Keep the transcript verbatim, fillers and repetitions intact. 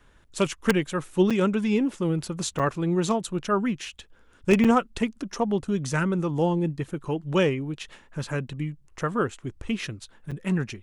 Such critics are fully under the influence of the startling results which are reached. They do not take the trouble to examine the long and difficult way which has had to be traversed with patience and energy.